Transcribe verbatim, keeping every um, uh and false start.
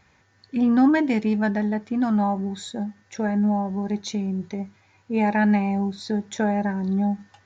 Il nome deriva dal latino "novus", cioè nuovo, recente, e araneus, cioè ragno.